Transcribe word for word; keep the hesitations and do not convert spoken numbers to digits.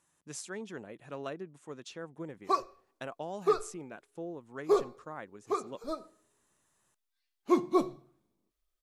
The stranger knight had alighted before the chair of Guinevere, and all had seen that full of rage and pride was his look.